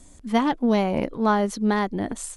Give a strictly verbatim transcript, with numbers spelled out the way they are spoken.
That way lies madness.